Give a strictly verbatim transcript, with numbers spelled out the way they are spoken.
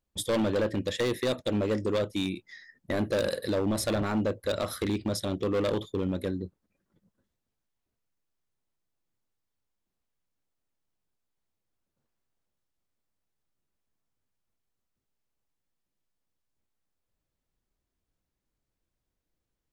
مستوى المجالات، انت شايف ايه اكتر مجال دلوقتي؟ يعني انت لو مثلا عندك اخ ليك مثلا تقول له لا ادخل المجال ده.